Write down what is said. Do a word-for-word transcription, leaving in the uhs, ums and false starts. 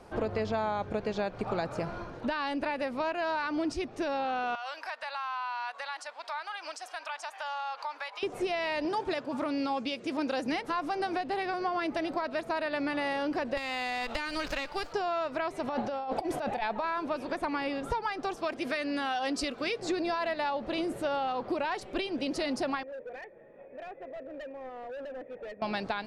Proteja, proteja articulația. Da, într-adevăr, am muncit încă de la, de la începutul anului, muncesc pentru această competiție. Nu plec cu vreun obiectiv îndrăzneț, având în vedere că nu m-am mai întâlnit cu adversarele mele încă de, de anul trecut. Vreau să văd cum stă treaba. Am văzut că s-au mai, s-au mai întors sportive în, în circuit. Junioarele au prins curaj, prind din ce în ce mai mult curaj. Vreau să văd unde mă, unde mă situez momentan.